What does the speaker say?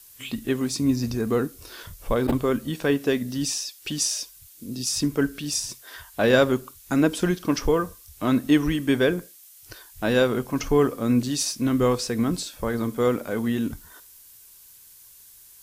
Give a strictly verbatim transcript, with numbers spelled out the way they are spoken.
everything is editable. For example, if I take this piece, this simple piece, I have a, an absolute control on every bevel. I have a control on this number of segments. For example, I will